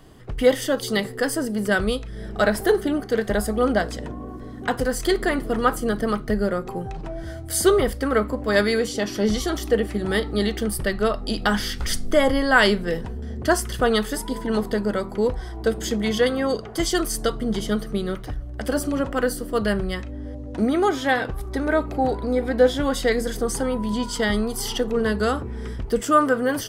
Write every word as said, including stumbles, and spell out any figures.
Pierwszy odcinek Kasa z widzami oraz ten film, który teraz oglądacie. A teraz kilka informacji na temat tego roku. W sumie w tym roku pojawiły się sześćdziesiąt cztery filmy, nie licząc tego, i aż cztery live'y. Czas trwania wszystkich filmów tego roku to w przybliżeniu tysiąc sto pięćdziesiąt minut. A teraz może parę słów ode mnie. Mimo że w tym roku nie wydarzyło się, jak zresztą sami widzicie, nic szczególnego, to czułam wewnętrzną